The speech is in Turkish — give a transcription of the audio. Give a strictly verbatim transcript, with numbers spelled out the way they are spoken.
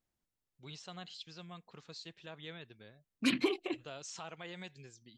Bu insanlar hiçbir zaman kuru fasulye pilav yemedi mi? Ya da sarma yemediniz mi?